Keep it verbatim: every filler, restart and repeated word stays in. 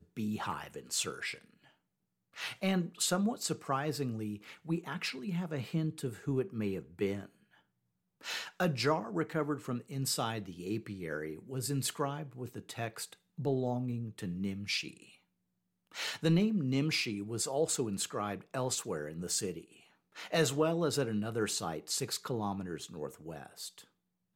beehive insertion. And somewhat surprisingly, we actually have a hint of who it may have been. A jar recovered from inside the apiary was inscribed with the text belonging to Nimshi. The name Nimshi was also inscribed elsewhere in the city, as well as at another site six kilometers northwest.